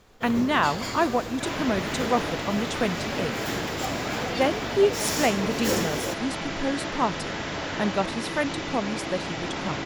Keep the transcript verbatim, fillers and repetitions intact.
And now I want you to come over to Rufford on the twenty-eighth. Then he explained the details of his proposed party and got his friend to promise that he would come.